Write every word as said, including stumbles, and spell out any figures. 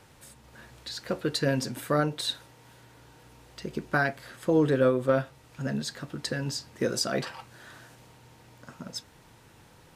just a couple of turns in front, take it back, fold it over, and then just a couple of turns the other side. And that's